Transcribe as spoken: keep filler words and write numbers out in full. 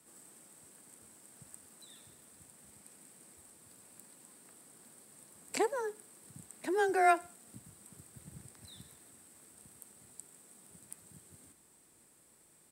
Come on. Come on, girl.